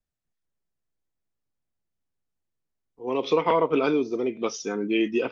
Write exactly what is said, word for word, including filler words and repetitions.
هو انا بصراحه اعرف الاهلي والزمالك بس، يعني دي دي